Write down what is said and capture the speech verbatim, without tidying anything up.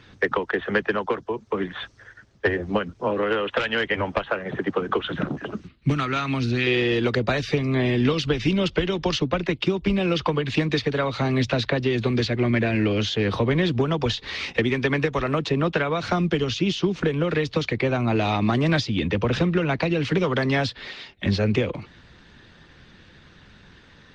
e co que se mete no corpo, pois Eh, bueno, o extraño é que non pasaran este tipo de cousas antes, ¿no? Bueno, hablábamos de lo que padecen eh, los vecinos, pero por su parte, ¿qué opinan los comerciantes que trabajan en estas calles donde se aglomeran los eh, jóvenes? Bueno, pues evidentemente por la noche no trabajan, pero sí sufren los restos que quedan a la mañana siguiente. Por ejemplo, en la calle Alfredo Brañas, en Santiago.